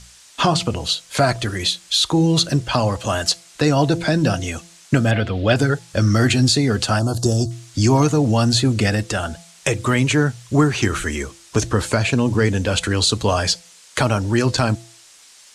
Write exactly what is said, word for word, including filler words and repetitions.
Hospitals, factories, schools, and power plants, they all depend on you. No matter the weather, emergency, or time of day, you're the ones who get it done. At Grainger, we're here for you with professional-grade industrial supplies. Count on real-time